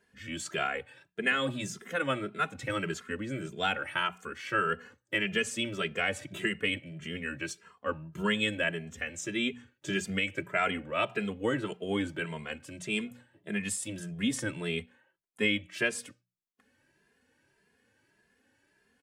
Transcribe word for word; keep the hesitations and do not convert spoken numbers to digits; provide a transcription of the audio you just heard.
juice guy. But now he's kind of on the, not the tail end of his career, but he's in his latter half for sure. And it just seems like guys like Gary Payton Junior just are bringing that intensity to just make the crowd erupt. And the Warriors have always been a momentum team. And it just seems recently they just